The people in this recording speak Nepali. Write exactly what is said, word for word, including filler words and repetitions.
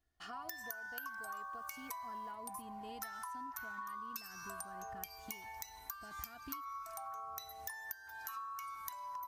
भाव बढ्दै गएपछि अलाउद्दिनले रासन प्रणाली लागू गरेका थिए। तथापि